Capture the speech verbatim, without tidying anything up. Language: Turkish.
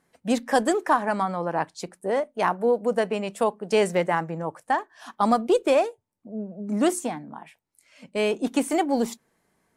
bir kadın kahraman olarak çıktı. Ya bu bu da beni çok cezbeden bir nokta. Ama bir de Lucien var. E, ikisini buluşturdu.